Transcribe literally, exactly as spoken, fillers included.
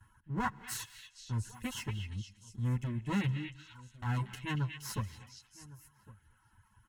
What officially you do then, I cannot say.